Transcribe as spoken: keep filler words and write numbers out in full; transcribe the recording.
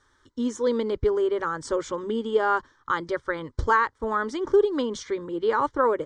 easily manipulated on social media, on different platforms, including mainstream media. I'll throw it